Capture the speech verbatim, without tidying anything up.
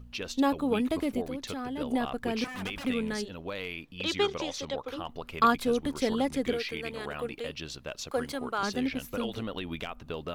నాకు వంటగదితో చాలా జ్ఞాపకాలు ఉన్నాయి. రిపేర్ చేసేటప్పుడు ఆ చోటు చెల్లా చెదరవుతుందని అనుకుంటే కొంచెం బాధ అనిపిస్తుంది.